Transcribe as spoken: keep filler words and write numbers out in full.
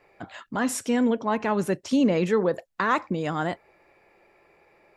My skin looked like I was a teenager with acne on it.